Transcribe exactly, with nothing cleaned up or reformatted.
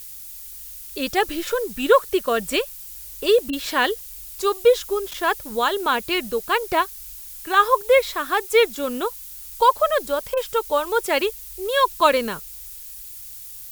এটা ভীষণ বিরক্তিকর যে এই বিশাল চব্বিশ গুণ সাত ওয়ালমার্টের দোকানটা গ্রাহকদের সাহায্যের জন্য কখনও যথেষ্ট কর্মচারী নিয়োগ করে না।